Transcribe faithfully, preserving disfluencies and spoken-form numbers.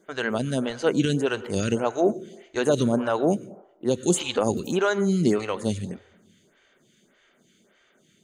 사람들을 만나면서 이런저런 대화를 하고 여자도 만나고 여자 꼬시기도 하고 이런 내용이라고 생각하시면 됩니다.